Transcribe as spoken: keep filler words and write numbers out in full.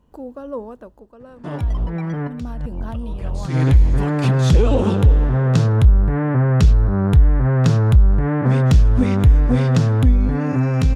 กูก็รู้แต่กูก็เลิกไม่ได้มันมาถึงขั้นนี้แล้วอ่ะ